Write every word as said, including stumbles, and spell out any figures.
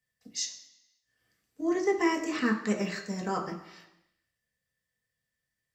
میشه. مورد بعدی حق اختراعه.